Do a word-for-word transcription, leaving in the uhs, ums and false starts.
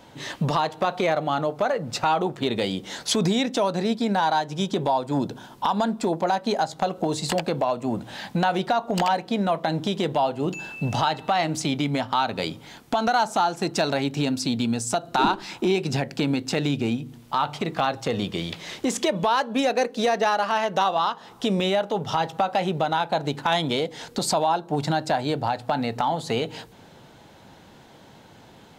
भाजपा के अरमानों पर झाड़ू फिर गई। सुधीर चौधरी की नाराजगी के बावजूद, अमन चोपड़ा की असफल कोशिशों के बावजूद, नविका कुमार की नौटंकी के बावजूद भाजपा एमसीडी में हार गई। पंद्रह साल से चल रही थी एमसीडी में सत्ता, एक झटके में चली गई, आखिरकार चली गई। इसके बाद भी अगर किया जा रहा है दावा कि मेयर तो भाजपा का ही बनाकर दिखाएंगे, तो सवाल पूछना चाहिए भाजपा नेताओं से,